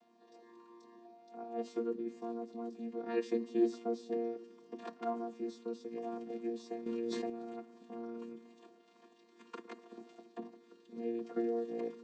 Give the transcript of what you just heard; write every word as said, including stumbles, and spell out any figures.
I shouldn't be fond of my people. I think you're supposed to. I don't know if you're supposed to get on, but you're saying you're gonna um, maybe pre-order it.